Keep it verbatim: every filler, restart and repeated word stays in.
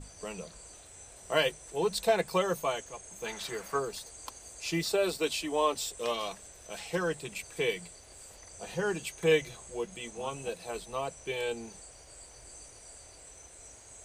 Brenda. All right, well, let's kind of clarify a couple things here first. She says that she wants uh, a heritage pig. A heritage pig would be one that has not been